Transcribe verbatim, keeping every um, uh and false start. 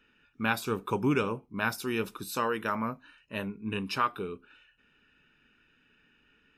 Master of Kobudo, Mastery of Kusarigama and Nunchaku.